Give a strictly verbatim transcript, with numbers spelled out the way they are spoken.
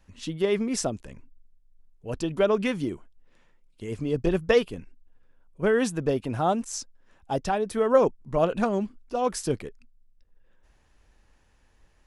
She gave me something. What did Gretel give you? Gave me a bit of bacon. Where is the bacon, Hans? I tied it to a rope, brought it home, dogs took it.